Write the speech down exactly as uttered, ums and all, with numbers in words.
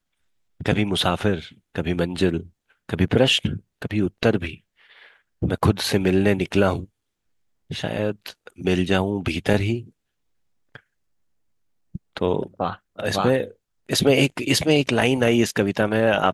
कभी मुसाफिर, कभी मंजिल, कभी प्रश्न, कभी उत्तर भी। मैं खुद से मिलने निकला हूँ, शायद मिल जाऊं भीतर ही। तो वाह। वाह। इसमें इसमें एक इसमें एक लाइन आई इस कविता में,